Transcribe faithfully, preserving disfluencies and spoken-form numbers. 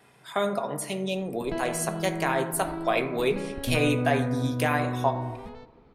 香港菁英會第十一屆執委會暨第二屆學